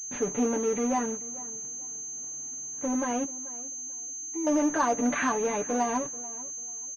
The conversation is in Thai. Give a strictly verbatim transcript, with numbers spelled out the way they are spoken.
สือพิมพ์มันนี้หรือยังรู้ไหมเรื่องนั้นกลายเป็นข่าวใหญ่ไปแล้ว